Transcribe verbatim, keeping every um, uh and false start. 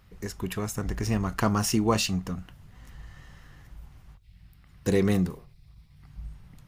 escucho bastante que se llama Kamasi Washington. Tremendo.